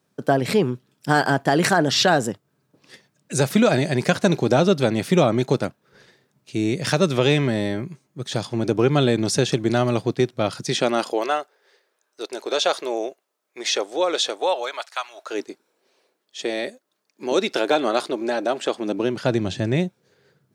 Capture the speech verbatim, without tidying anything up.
התהליכים, התהליך האנשה הזה. זה אפילו, אני, אני אקח את הנקודה הזאת ואני אפילו אעמיק אותה. כי אחד הדברים, כשאנחנו מדברים על נושא של בינה מלאכותית בחצי שנה האחרונה, זאת נקודה שאנחנו משבוע לשבוע רואים עד כמה הוא קריטי. שמאוד התרגלנו, אנחנו בני אדם, כשאנחנו מדברים אחד עם השני,